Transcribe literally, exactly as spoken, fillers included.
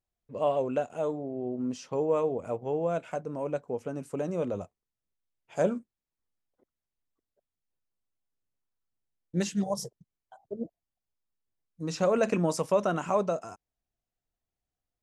اه او لا، او مش هو او هو، لحد ما اقول لك هو فلان الفلاني ولا لا. حلو. مش مواصف مش هقول لك المواصفات، انا هحاول أ-